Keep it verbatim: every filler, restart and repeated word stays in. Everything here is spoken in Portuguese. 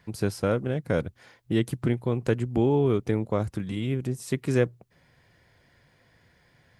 como você sabe, né, cara? E aqui por enquanto tá de boa, eu tenho um quarto livre. Se você quiser